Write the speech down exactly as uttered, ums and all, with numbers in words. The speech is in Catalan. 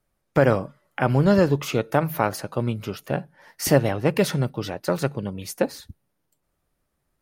Però, amb una deducció tan falsa com injusta, sabeu de què són acusats els economistes?